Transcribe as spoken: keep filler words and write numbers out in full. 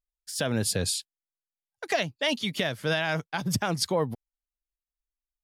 seven assists. Okay, thank you, Kev, for that out of town scoreboard.